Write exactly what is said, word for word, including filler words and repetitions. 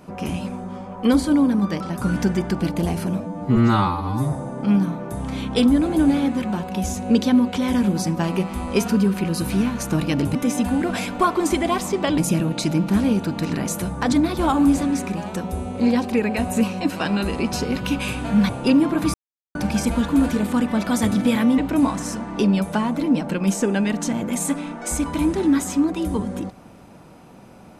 Ok. Non sono una modella, come t'ho detto per telefono. No? No. E il mio nome non è Heather Butkus. Mi chiamo Clara Rosenweig e studio filosofia, storia del pente sicuro. Può considerarsi bello pensiero occidentale e tutto il resto. A gennaio ho un esame scritto. Gli altri ragazzi fanno le ricerche, ma il mio professore ha detto che se qualcuno tira fuori qualcosa di veramente promosso. E mio padre mi ha promesso una Mercedes se prendo il massimo dei voti.